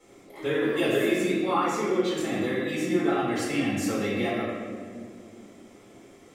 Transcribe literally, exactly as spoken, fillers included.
They're, yeah, they're easy. Well, I see what you're saying. They're easier to understand, so they get